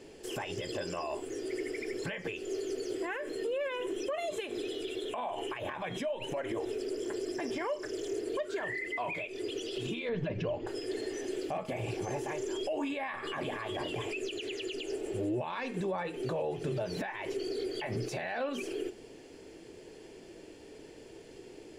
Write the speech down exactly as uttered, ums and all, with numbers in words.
Fai that to know. Flippy. Huh? Yeah, what is it? Oh, I have a joke for you. A joke? What joke? Okay, here's the joke. Okay, what is I? Oh yeah, oh, yeah, yeah, yeah. Why do I go to the vet and tells